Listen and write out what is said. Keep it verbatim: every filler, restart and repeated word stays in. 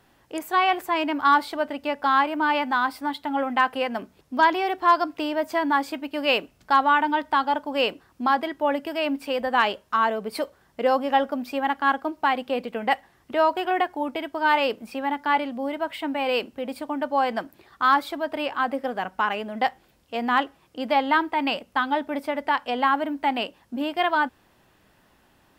Israel സൈന്യം ആശുപത്രിക്ക് കാര്യമായ നാശനഷ്ടങ്ങൾ ഉണ്ടാക്കിയെന്നും വലിയൊരു ഭാഗം തീവച്ച് നശിപ്പിക്കുകയും കവാടങ്ങൾ തകർക്കുകയും മതിൽ പൊളിക്കുകയും ചെയ്തതായി ആരോപിച്ചു. രോഗികൾക്കും ജീവനക്കാർക്കും പരിക്കേറ്റിട്ടുണ്ട്. രോഗികളുടെ കൂട്ടിരിപ്പുകാരെയും ജീവനക്കാരിൽ ഭൂരിപക്ഷം പേരെയും പിടിച്ചുകൊണ്ടുപോയെന്നും ആശുപത്രി അധികൃതർ പറയുന്നുണ്ട്. എന്നാൽ ഇതെല്ലാം തന്നെ തങ്ങൾ പിടിച്ചെടുത്ത എല്ലാവരും തന്നെ ഭീകരവാദ